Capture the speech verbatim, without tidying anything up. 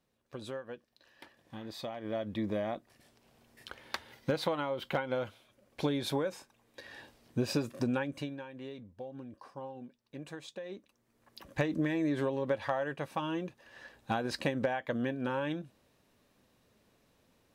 preserve it. I decided I'd do that. This one I was kind of pleased with. This is the nineteen ninety-eight Bowman Chrome Interstate paintming. These were a little bit harder to find. Uh, this came back a mint nine.